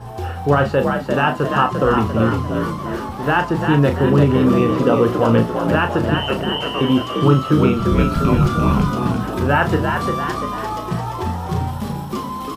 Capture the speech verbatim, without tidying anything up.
where I said, that's a top thirty team. That's a team that can win a game in the N C double A tournament. That's a team that maybe win two games. That's it. That's it. That's it.